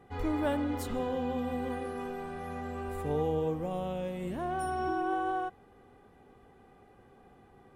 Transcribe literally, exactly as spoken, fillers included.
parental, for I am